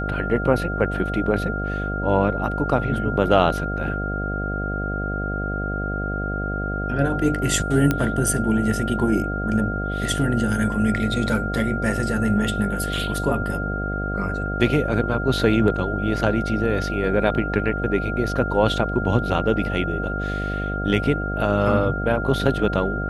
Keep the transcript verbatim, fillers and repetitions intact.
Hundred percent but fifty percent, और आपको काफ़ी उसमें मज़ा आ सकता है। अगर आप एक स्टूडेंट पर्पज से बोलें, जैसे कि कोई मतलब स्टूडेंट जा रहा है घूमने के लिए जो ताकि पैसे ज़्यादा इन्वेस्ट ना कर सके, उसको आप क्या कहा जाए? देखिए, अगर मैं आपको सही बताऊं, ये सारी चीज़ें ऐसी हैं, अगर आप इंटरनेट पे देखेंगे इसका कॉस्ट आपको बहुत ज़्यादा दिखाई देगा, लेकिन आ, हाँ मैं आपको सच बताऊं